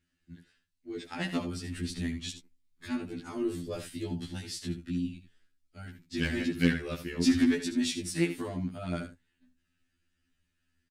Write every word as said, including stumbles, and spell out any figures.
which I thought was interesting. Just kind of an out of left field place to be, or to, very, commit, very left field. to commit to Michigan State from. Uh,